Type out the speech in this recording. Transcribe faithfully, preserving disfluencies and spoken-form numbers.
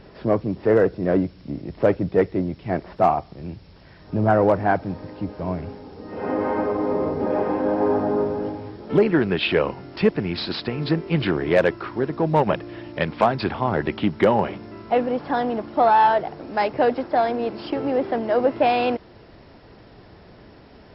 smoking cigarettes, you know, you, it's like addicted, you can't stop, and no matter what happens, just keep going. Later in the show, Tiffany sustains an injury at a critical moment and finds it hard to keep going. Everybody's telling me to pull out. My coach is telling me to shoot me with some Novocaine.